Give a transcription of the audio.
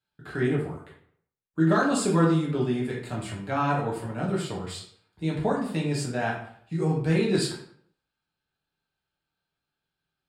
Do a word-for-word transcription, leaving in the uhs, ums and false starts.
a creative work. Regardless of whether you believe it comes from God or from another source, the important thing is that you obey this